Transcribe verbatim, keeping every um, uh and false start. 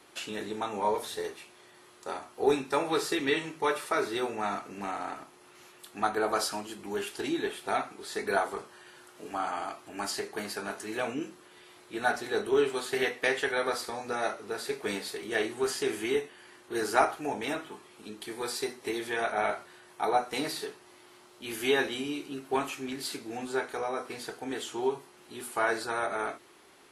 tinha ali manual offset, tá? Ou então você mesmo pode fazer uma, uma, uma gravação de duas trilhas, tá? Você grava uma, uma sequência na trilha um e na trilha dois você repete a gravação da, da sequência. E aí você vê o exato momento em que você teve a, a, a latência e vê ali em quantos milissegundos aquela latência começou e faz a,